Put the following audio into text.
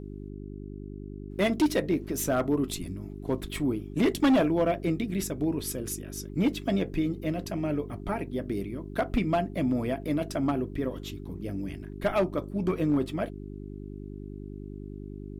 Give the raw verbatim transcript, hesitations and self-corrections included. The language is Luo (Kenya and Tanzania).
En tich adek saa aboro otieno, koth chwe. Liet manie alwora en digris aboro Celsius. Ng'ich manie piny en atamalo apar gi abiriyo, ka pi man e muya en atamalo piero ochiko gi ang'wen. Ka auka kudho e ng'wech mar